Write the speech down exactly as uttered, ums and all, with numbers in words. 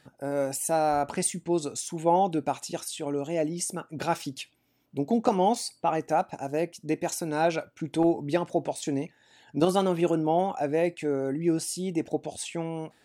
euh, ça présuppose souvent de partir sur le réalisme graphique. Donc on commence par étapes avec des personnages plutôt bien proportionnés, dans un environnement avec euh, lui aussi des proportions